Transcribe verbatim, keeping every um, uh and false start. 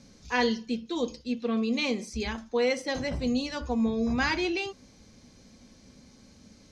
altitud y prominencia puede ser definido como un Marilyn